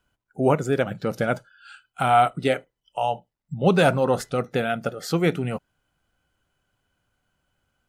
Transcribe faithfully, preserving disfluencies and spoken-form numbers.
Hú, hát ez egy remek történet. Uh, ugye a modern orosz történelem, tehát a Szovjetunió